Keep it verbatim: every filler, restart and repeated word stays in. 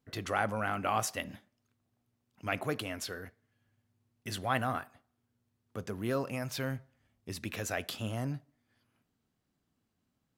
to drive around Austin? My quick answer is why not? But the real answer is because I can,